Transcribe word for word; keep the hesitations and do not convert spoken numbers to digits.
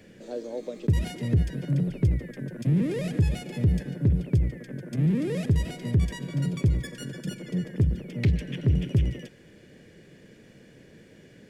It has a whole bunch of...